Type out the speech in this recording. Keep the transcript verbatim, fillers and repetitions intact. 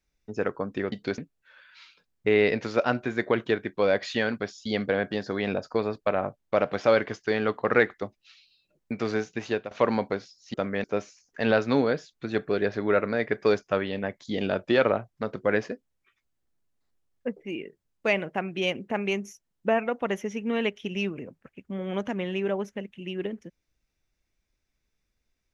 sincero contigo. Y tú, eh, entonces, antes de cualquier tipo de acción, pues siempre me pienso bien las cosas para, para pues saber que estoy en lo correcto. Entonces, de cierta forma, pues si también estás en las nubes, pues yo podría asegurarme de que todo está bien aquí en la tierra, ¿no te parece? Pues sí, bueno, también, también s- verlo por ese signo del equilibrio, porque como uno también en Libra busca el equilibrio, entonces